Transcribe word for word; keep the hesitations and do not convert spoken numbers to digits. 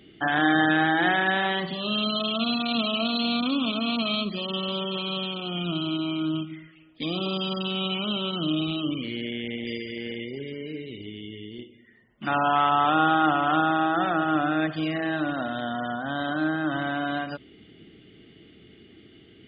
安静静，今日那天。